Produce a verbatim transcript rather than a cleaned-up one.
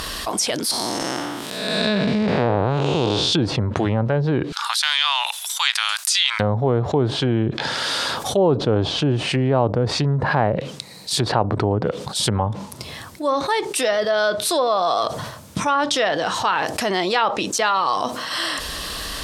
往前走。事情不一样，但是好像要会的技能或或是或者是需要的心态是差不多的，是吗？我会觉得做 project 的话，可能要比较